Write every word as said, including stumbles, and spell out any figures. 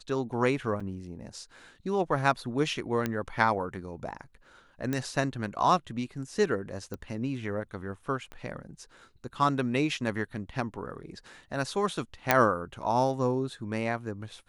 still greater uneasiness, you will perhaps wish it were in your power to go back, and this sentiment ought to be considered as the panegyric of your first parents, the condemnation of your contemporaries, and a source of terror to all those who may have the